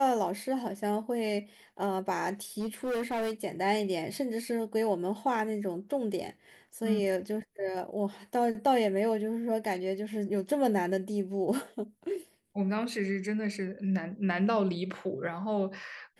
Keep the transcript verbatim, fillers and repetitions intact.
呃，老师好像会呃把题出的稍微简单一点，甚至是给我们画那种重点，所嗯。以就是我倒倒也没有就是说感觉就是有这么难的地步。我们当时是真的是难难到离谱，然后